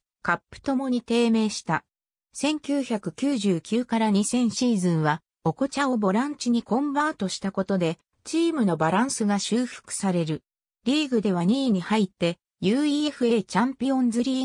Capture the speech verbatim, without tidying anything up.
カップともに低迷した。せんきゅうひゃくきゅうじゅうきゅうからにせんシーズンは、オコチャをボランチにコンバートしたことで、チームのバランスが修復される。リーグではにいに入って、ユーイーエフエー チャンピオンズリーグ